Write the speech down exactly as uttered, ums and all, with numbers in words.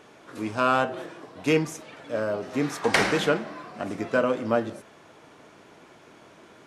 We had games, uh, games competition, and the Gitaro emerged